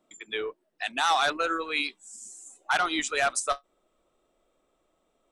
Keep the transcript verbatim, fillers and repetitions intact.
you can do. And now I literally, I don't usually have a stuff